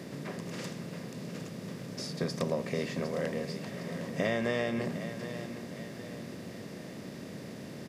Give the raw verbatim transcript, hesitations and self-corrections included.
It's just the location of where it is. And then